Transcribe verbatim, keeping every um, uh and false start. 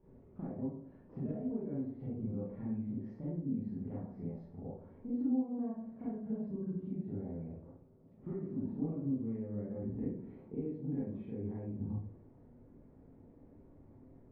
Hi everyone, today we're going to be taking a look how you can extend the use of the Galaxy S four into more of a kind of personal computer area. For instance, one of the things we're uh, going to do is we're going to show you how you can